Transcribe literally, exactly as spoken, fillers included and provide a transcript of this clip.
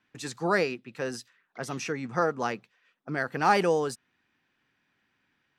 which is great because, as I'm sure you've heard, like American Idol is